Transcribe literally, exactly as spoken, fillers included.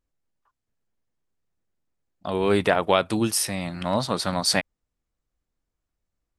Uy, de agua dulce, no, eso no sé.